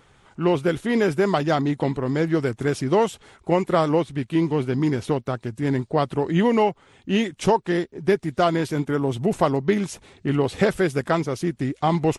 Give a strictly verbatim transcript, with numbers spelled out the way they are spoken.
Los Delfines de Miami con promedio de tres y dos contra los Vikingos de Minnesota que tienen cuatro y uno, y choque de titanes entre los Buffalo Bills y los Jefes de Kansas City, ambos